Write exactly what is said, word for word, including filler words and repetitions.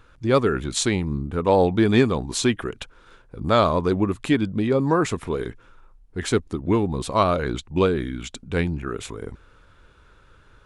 The others, it seemed, had all been in on the secret, and now they would have kidded me unmercifully, except that Wilma's eyes blazed dangerously.